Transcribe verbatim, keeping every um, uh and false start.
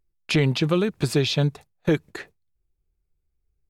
Gingerly positioned hook.